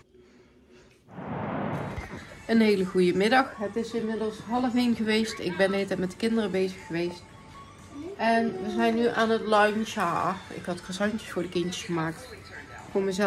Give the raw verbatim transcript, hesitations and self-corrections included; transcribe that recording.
Een hele goede middag. Het is inmiddels half één geweest. Ik ben de hele tijd met de kinderen bezig geweest. En we zijn nu aan het lunchen. Ik had croissantjes voor de kindjes gemaakt. Voor mezelf.